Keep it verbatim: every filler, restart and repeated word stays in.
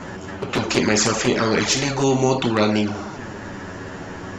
To keep myself fit, I will actually go more to running.